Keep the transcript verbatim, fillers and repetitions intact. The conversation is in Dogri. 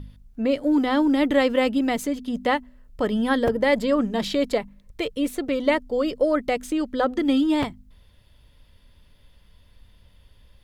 में हुनै हुनै ड्राइवरै गी मैसेज कीता ऐ पर इ'यां लगदा ऐ जे ओह् नशे च ऐ ते इस बेल्लै कोई होर टैक्सी उपलब्ध नेईं ऐ।